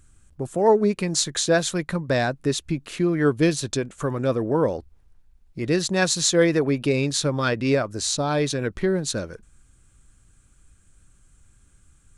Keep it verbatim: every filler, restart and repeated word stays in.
Before we can successfully combat this peculiar visitant from another world, it is necessary that we gain some idea of the size and appearance of it.